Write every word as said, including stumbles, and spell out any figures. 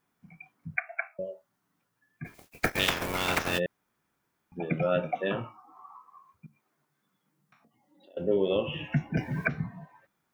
tema de debate. Saludos.